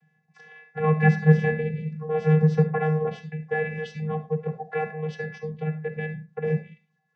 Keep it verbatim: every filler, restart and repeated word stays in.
En el cas que es reveli no les ha de separar de les sanitàries sinó pot abocar-les sense un tractament previ.